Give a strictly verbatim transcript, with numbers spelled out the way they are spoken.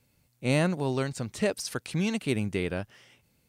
And we'll learn some tips for communicating data